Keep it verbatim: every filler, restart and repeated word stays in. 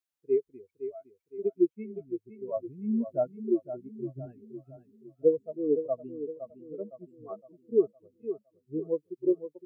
Переключение между приложениями также установить. Голосовое управление компьютером и смарт-устройством. Вы можете